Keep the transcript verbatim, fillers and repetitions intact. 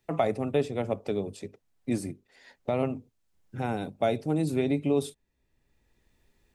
পাইথনটাই শেখা সব থেকে উচিত, ইজি। কারণ হ্যাঁ, পাইথন ইজ ভেরি ক্লোজ